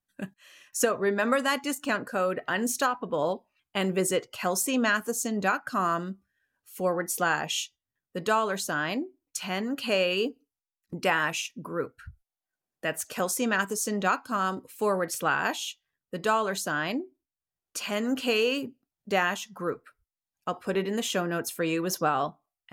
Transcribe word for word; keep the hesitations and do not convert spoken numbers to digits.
So remember that discount code Unstoppable and visit kelseymatheson.com forward slash the dollar sign 10K dash group. That's kelseymatheson.com forward slash the dollar sign 10K dash group. I'll put it in the show notes for you as well.